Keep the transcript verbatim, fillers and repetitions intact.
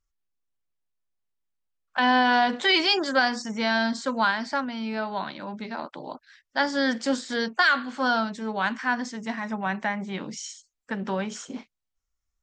呃，最近这段时间是玩上面一个网游比较多，但是就是大部分就是玩它的时间还是玩单机游戏更多一些。